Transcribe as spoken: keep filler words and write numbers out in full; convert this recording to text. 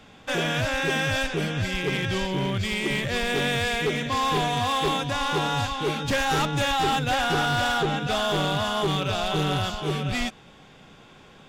میدونی ای مادر که عبد علم دارم